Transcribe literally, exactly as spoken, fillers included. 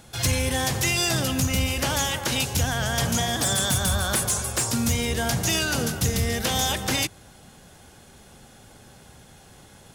तेरा दिल मेरा ठिकाना, मेरा दिल तेरा